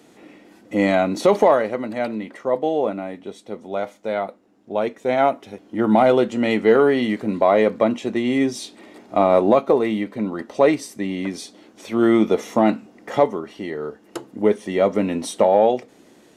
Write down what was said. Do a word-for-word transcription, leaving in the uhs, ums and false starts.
And so far I haven't had any trouble, and I just have left that like that. Your mileage may vary. You can buy a bunch of these. Uh, luckily you can replace these through the front cover here with the oven installed.